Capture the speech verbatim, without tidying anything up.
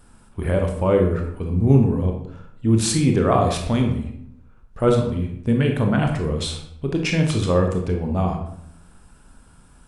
We had a fire, or the moon were up, you would see their eyes plainly. Presently they may come after us, but the chances are that they will not.